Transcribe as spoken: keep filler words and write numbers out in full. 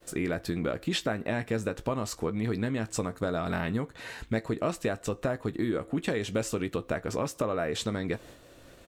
az életünkbe. A kislány elkezdett panaszkodni, hogy nem játszanak vele a lányok, meg hogy azt játszották, hogy ő a kutya, és beszorították az asztal alá, és nem engedték